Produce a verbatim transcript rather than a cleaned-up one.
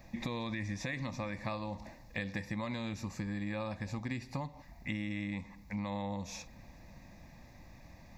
Benedicto dieciséis nos ha dejado el testimonio de su fidelidad a Jesucristo y nos